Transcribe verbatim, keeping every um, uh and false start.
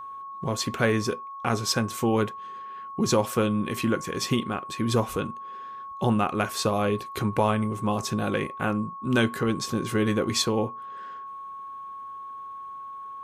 whilst he plays as a centre-forward, was often, if you looked at his heat maps, he was often on that left side, combining with Martinelli. And no coincidence, really, that we saw